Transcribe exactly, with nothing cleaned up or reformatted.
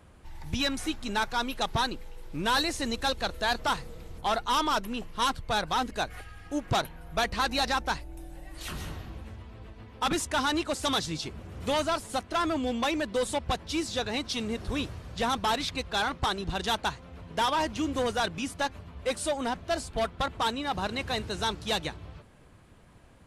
BMC की नाकामी का पानी नाले से निकलकर तैरता है और आम आदमी हाथ पैर बांधकर ऊपर बैठा दिया जाता है। अब इस कहानी को समझ लीजिए। दो हज़ार सत्रह में मुंबई में दो सौ पच्चीस जगहें चिन्हित हुई जहां बारिश के कारण पानी भर जाता है। दावा है जून दो हज़ार बीस तक एक सौ उनहत्तर स्पॉट पर पानी न भरने का इंतजाम किया गया।